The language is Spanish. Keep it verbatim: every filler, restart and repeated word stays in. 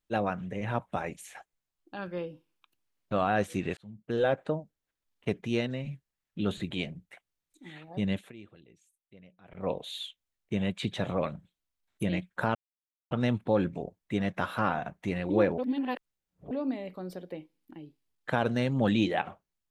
la bandeja paisa. Ok. Te voy a decir, es un plato que tiene lo siguiente. A ver. Tiene frijoles, tiene arroz, tiene chicharrón, tiene Sí. carne en polvo, tiene tajada, tiene huevo, Luego me, luego me desconcerté ahí. carne molida,